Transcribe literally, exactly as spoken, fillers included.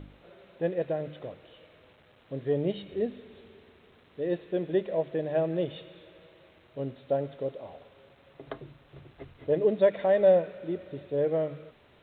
denn er dankt Gott. Und wer nicht isst, der isst im Blick auf den Herrn nicht und dankt Gott auch. Denn unser keiner liebt sich selber,